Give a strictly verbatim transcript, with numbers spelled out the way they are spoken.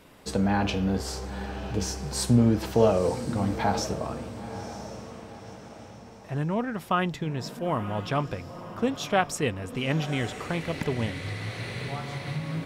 Just imagine this, this smooth flow going past the body. And in order to fine-tune his form while jumping, Clint straps in as the engineers crank up the wind.